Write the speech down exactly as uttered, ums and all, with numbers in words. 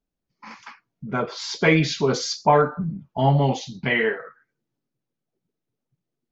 The space was spartan, almost bare.